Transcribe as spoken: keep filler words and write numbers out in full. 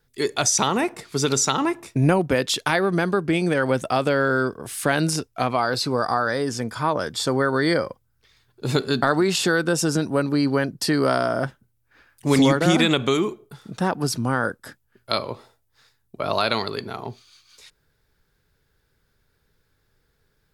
A Sonic? Was it a Sonic? No, bitch. I remember being there with other friends of ours who were R As in college. So where were you? Are we sure this isn't when we went to uh, When Florida? You peed in a boot? That was Mark. Oh. Well, I don't really know.